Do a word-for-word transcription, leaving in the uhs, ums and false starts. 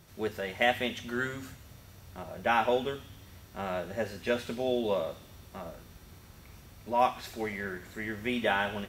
with a half inch groove uh, die holder. Uh, it has adjustable uh, uh, locks for your for your V die when